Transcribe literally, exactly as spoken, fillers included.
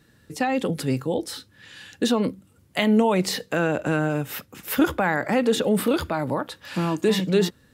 tijd ontwikkelt. Dus dan en nooit uh, uh, vruchtbaar, hè, dus onvruchtbaar wordt. Oh, okay, dus, ja. dus